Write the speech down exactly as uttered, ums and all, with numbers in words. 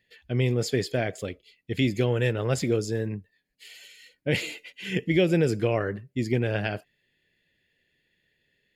I mean, let's face facts. Like if he's going in, unless he goes in, if he goes in as a guard, he's going to have